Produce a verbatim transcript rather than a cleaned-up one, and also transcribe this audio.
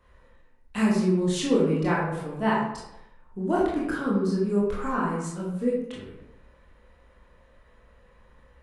As you will surely doubt from that, what becomes of your prize of victory?